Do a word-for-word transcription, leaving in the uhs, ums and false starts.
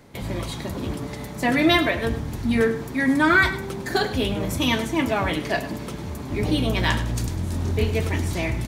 Finish cooking. So remember, the, you're you're not cooking this ham. This ham's already cooked. You're heating it up. Big difference there.